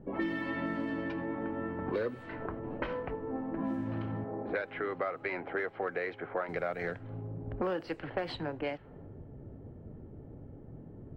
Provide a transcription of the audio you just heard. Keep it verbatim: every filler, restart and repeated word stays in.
Lib? Is that true about it being three or four days before I can get out of here? Well, it's a professional guess.